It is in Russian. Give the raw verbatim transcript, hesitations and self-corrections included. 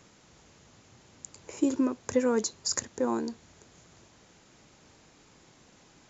фильм о природе скорпионы